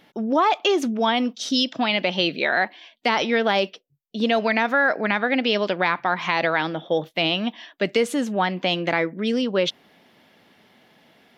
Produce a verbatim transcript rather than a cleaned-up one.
What is one key point of behavior that you're like, you know, we're never we're never going to be able to wrap our head around the whole thing, but this is one thing that I really wish